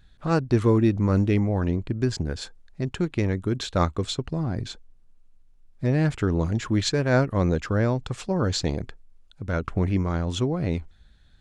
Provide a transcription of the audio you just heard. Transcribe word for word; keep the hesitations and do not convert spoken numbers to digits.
Pod devoted Monday morning to business and took in a good stock of supplies. And after lunch we set out on the trail to Florissant, about twenty miles away.